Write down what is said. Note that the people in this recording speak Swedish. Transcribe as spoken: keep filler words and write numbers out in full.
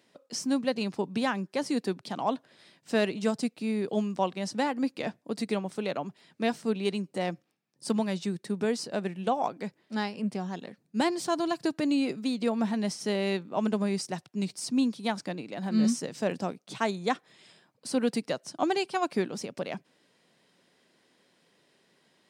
snubblade in på Biancas YouTube-kanal. För jag tycker ju om Wahlgrens värld mycket. Och tycker om att följa dem. Men jag följer inte så många YouTubers överlag. Nej, inte jag heller. Men så hade hon lagt upp en ny video om hennes... Ja, men de har ju släppt nytt smink ganska nyligen. Hennes mm. företag Kaja. Så då tyckte jag att ja, men det kan vara kul att se på det.